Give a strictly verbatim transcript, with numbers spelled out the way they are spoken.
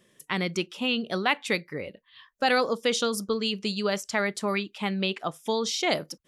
and a decaying electric grid. Federal officials believe the U S territory can make a full shift